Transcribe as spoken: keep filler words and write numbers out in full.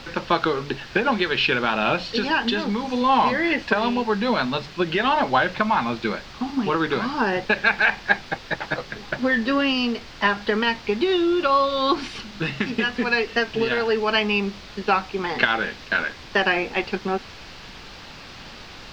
Get the fuck over. They don't give a shit about us. Just yeah, just no, move along. Seriously. Tell them what we're doing. Let's get on it, wife. Come on, let's do it. Oh my What are we doing? God. We're doing After Macadoodles. That's what I. That's literally yeah. what I named the document. Got it. Got it. That I I took notes.